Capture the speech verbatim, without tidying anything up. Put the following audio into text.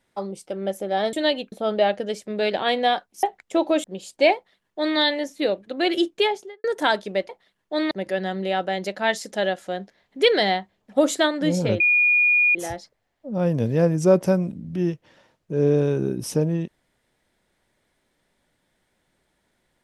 almıştım mesela. Şuna gittim son bir arkadaşım böyle aynı çok hoşmuş. Onun annesi yoktu. Böyle ihtiyaçlarını takip et. Onu yapmak önemli ya bence karşı tarafın. Değil mi? Hoşlandığı Evet. şeyler. Aynen. Yani zaten bir e, seni